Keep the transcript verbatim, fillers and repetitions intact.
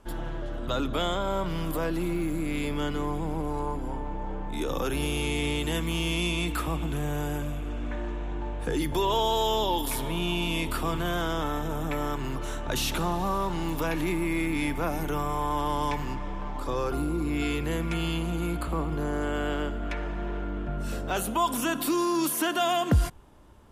قلبم ولی منو یاری نمی کنه، هی بغض می کنم اشکام ولی برام کاری نمی کنه. از بغض تو صدام